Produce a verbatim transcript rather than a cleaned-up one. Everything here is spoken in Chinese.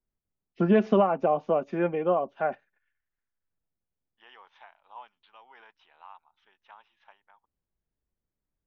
直接吃辣椒是吧？其实没多少菜。也有菜。然后你知道为了解辣嘛，所以江西菜一般会。